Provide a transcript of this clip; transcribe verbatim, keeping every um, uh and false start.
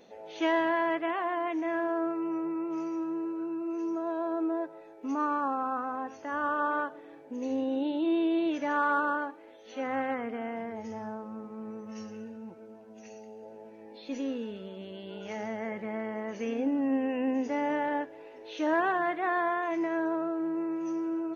शरणं मम माता मीरा शरणं श्री अरविन्द शरणं